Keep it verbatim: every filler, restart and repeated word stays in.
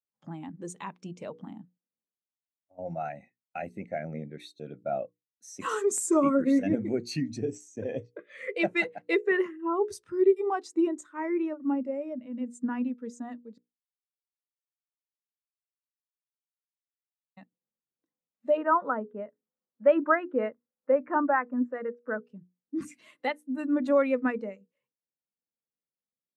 plan, this app detail plan? Oh my, I think I only understood about sixty percent I'm sorry. of what you just said. if it if it helps pretty much the entirety of my day, and, and it's ninety percent, which they don't like it, they break it, they come back and said it's broken. That's the majority of my day.